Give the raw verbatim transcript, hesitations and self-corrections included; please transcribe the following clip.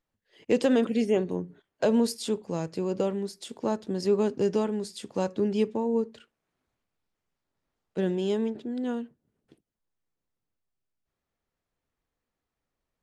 Eu também, por exemplo, a mousse de chocolate. Eu adoro mousse de chocolate, mas eu go- adoro mousse de chocolate de um dia para o outro. Para mim é muito melhor.